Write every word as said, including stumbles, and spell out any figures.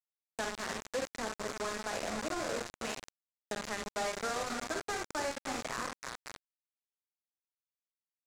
Sometimes this comes with one bite and little is made. Sometimes by a girl and sometimes by a friend act.